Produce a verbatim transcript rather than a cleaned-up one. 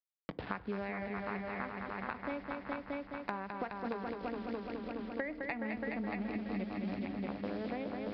popular topic, uh, flexible. First, I'm going to take a moment to